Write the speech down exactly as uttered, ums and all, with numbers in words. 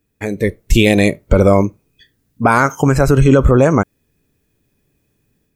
la gente tiene, perdón, van a comenzar a surgir los problemas.